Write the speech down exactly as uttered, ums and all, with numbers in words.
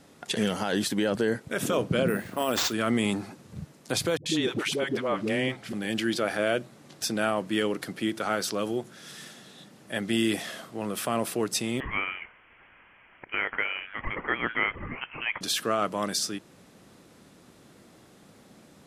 you know, how it used to be out there? It felt better, honestly. I mean, especially the perspective I've gained from the injuries I had to now be able to compete at the highest level and be one of the Final Four teams. Describe, honestly.